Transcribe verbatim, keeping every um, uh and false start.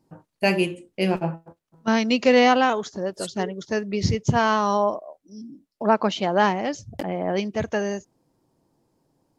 Zagit, Eba. Bai, nik ere ala uste dut, osea, nik uste dut bizitza olakoxea da, ez? Adin